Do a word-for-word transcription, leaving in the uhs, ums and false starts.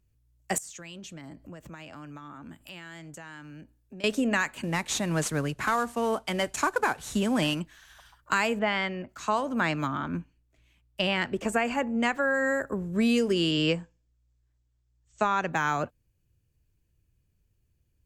estrangement with my own mom. And um, making that connection was really powerful. And to talk about healing, I then called my mom, and because I had never really thought about